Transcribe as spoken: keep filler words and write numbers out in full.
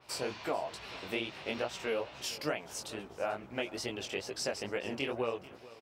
So got the industrial strength to um, make this industry a success in Britain, indeed a world